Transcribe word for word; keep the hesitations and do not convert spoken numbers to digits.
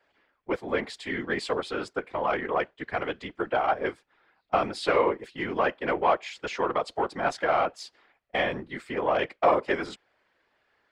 with links to resources that can allow you to like do kind of a deeper dive. Um, so if you like, you know, watch the short about sports mascots and you feel like, oh, okay, this is